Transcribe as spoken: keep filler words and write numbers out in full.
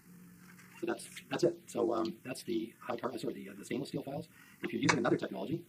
So that's that's it. So um, that's the high tar sorry the uh, the stainless steel files. If you're using another technology,